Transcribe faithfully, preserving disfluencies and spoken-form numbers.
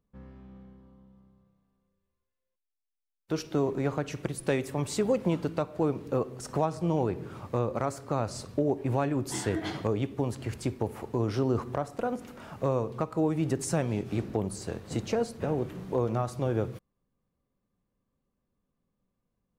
То, что я хочу представить вам сегодня, это такой э, сквозной э, рассказ о эволюции э, японских типов э, жилых пространств, э, как его видят сами японцы сейчас, да, вот, э, на основе